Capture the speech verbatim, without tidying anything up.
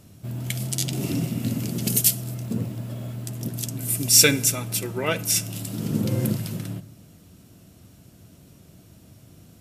from centre to right.